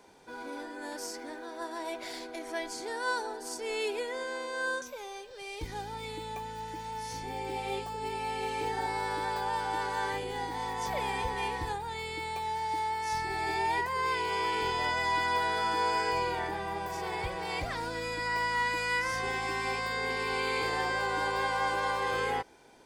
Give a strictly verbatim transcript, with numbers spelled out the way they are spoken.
In the sky, if I don't see you, take me higher, take me higher, take me higher, take me higher, take me higher, take me higher.